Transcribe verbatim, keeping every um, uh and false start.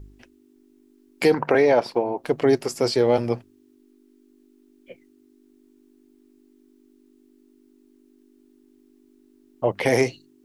¿Qué empleas o qué proyecto estás llevando? Ok.